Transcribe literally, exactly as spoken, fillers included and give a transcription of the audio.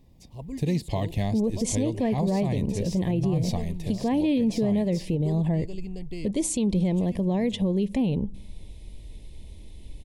Today's podcast With is the snake-like writhings of an idea, he glided into another female heart, but this seemed to him like a large holy fane.